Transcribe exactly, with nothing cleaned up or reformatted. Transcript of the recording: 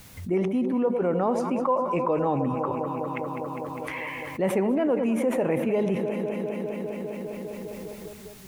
del título Pronóstico Económico. La segunda noticia se refiere al